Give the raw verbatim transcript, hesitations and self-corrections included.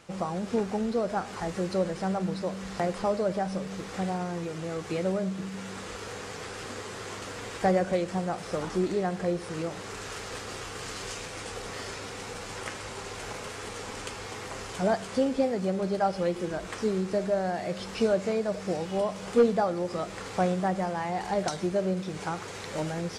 防护工作上还是做的相当不错。来操作一下手机，看看有没有别的问题。大家可以看到，手机依然可以使用。好了，今天的节目就到此为止了。至于这个 H Q J 的火锅味道如何，欢迎大家来爱搞机这边品尝。我们